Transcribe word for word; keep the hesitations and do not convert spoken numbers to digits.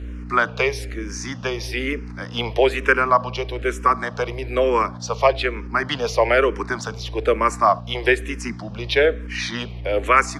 plătesc zi de zi, impozitele la bugetul de stat ne permit nouă să facem mai bine sau mai rău, putem să discutăm asta, investiții publice și vă asigur